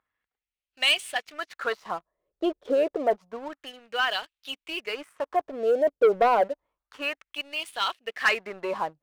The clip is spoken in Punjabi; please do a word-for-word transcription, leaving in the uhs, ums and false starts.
ਮੈਂ ਸੱਚਮੁੱਚ ਖੁਸ਼ ਹਾਂ ਕਿ ਖੇਤ ਮਜ਼ਦੂਰ ਟੀਮ ਦੁਆਰਾ ਕੀਤੀ ਗਈ ਸਖ਼ਤ ਮਿਹਨਤ ਤੋਂ ਬਾਅਦ ਖੇਤ ਕਿੰਨੇ ਸਾਫ਼ ਦਿਖਾਈ ਦਿੰਦੇ ਹਨ।